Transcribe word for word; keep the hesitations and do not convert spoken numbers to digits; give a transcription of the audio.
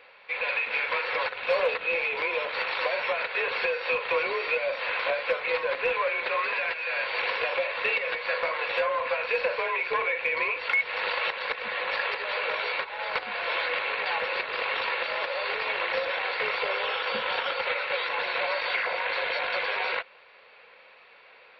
Ça vient de dire, on va lui tourner la, la, la pastille avec sa permission. Francis, à toi le micro avec Rémi.